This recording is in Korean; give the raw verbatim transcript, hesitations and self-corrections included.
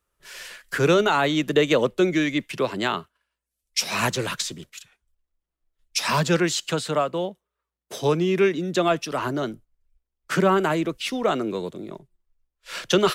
그런 아이들에게 어떤 교육이 필요하냐? 좌절 학습이 필요해요. 좌절을 시켜서라도 권위를 인정할 줄 아는 그러한 아이로 키우라는 거거든요. 저는